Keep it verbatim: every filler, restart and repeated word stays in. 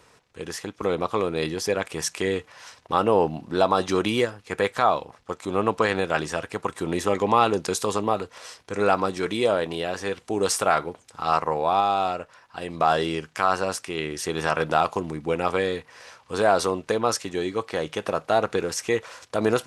Pero es que el problema con los de ellos era que es que, mano, la mayoría, qué pecado, porque uno no puede generalizar que porque uno hizo algo malo, entonces todos son malos, pero la mayoría venía a hacer puro estrago, a robar, a invadir casas que se les arrendaba con muy buena fe. O sea, son temas que yo digo que hay que tratar, pero es que también nos